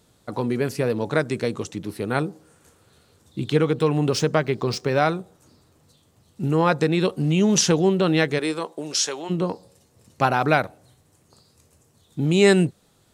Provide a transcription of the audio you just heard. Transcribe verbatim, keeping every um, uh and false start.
la convivencia democrática y constitucional. Y quiero que todo el mundo sepa que Cospedal no ha tenido ni un segundo, ni ha querido un segundo para hablar. Miente